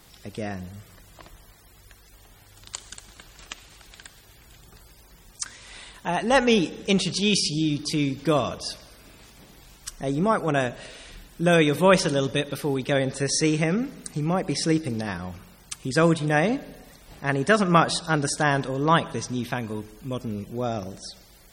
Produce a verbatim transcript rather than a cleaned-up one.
again. Uh, let me introduce you to God. Uh, you might want to lower your voice a little bit before we go in to see him. He might be sleeping now. He's old, you know, and he doesn't much understand or like this newfangled modern world.